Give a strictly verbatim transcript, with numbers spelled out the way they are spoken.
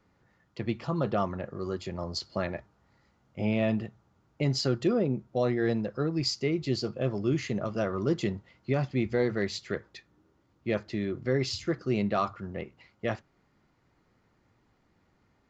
to become a dominant religion on this planet. And in so doing, while you're in the early stages of evolution of that religion, you have to be very, very strict. You have to very strictly indoctrinate. You have